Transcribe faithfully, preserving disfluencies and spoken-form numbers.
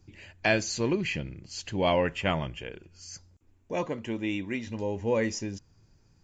as solutions to our challenges. Welcome to the Reasonable Voices